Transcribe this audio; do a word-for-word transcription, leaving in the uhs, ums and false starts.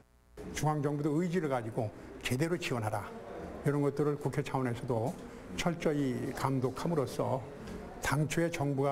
중앙정부도 의지를 가지고 제대로 지원하라. 이런 것들을 국회 차원에서도 철저히 감독함으로써 당초에 정부가